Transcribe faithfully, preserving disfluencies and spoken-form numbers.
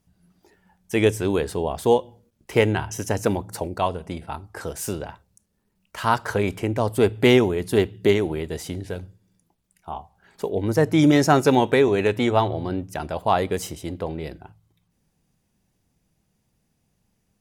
这个植物也说啊，说天哪是在这么崇高的地方，可是啊，他可以听到最卑微、最卑微的心声。好，说我们在地面上这么卑微的地方，我们讲的话一个起心动念啊，